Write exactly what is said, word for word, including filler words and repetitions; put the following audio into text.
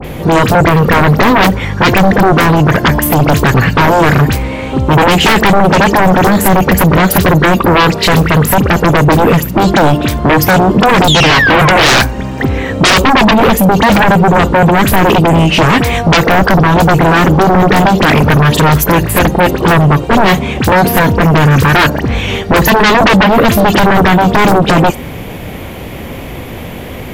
Mega dan kawan-kawan akan kembali beraksi di tanah air. Indonesia akan menjadi tuan rumah seri kesebelas Superbike World Championship atau W S B K musim dua ribu dua puluh dua. Balapan W S B K dua ribu dua puluh dua seri Indonesia bakal kembali digelar di Mandalika International Street Circuit Lombok Tengah, Nusa Tenggara Barat. Musim lalu W S B K Mandalika menjadi